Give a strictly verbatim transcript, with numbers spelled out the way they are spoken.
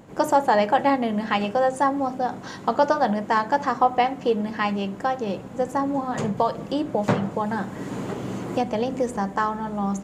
có so sánh có đa nửa hai vậy có rất xa mua sợ họ cóต้องแต่người ta có thà họ bán pin hai vậy có vậy rất xa mua đừng bội ít bộ phim của nó nhàแต่เล่นtừสาเตาเนาะ